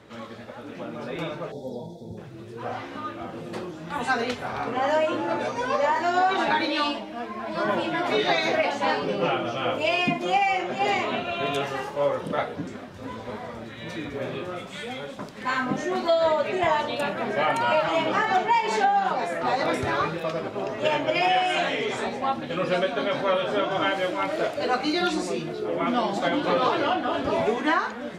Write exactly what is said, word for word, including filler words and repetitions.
Vamos, Adri. Cuidado ahí. Cuidado, cariño. Bien, bien, bien. Vamos, Hugo, tira la bien, vamos, Reiso. Bien, Reiso. Que no se meten en fuera de fuego, nadie aguanta. Pero aquí yo no sé si. No, no, no, no. Dura.